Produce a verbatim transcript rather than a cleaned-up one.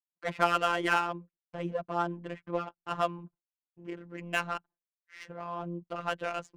शालायां तैलपान् दृष्ट्वा अहं निर्विण्णः श्रान्तः च अस्मि।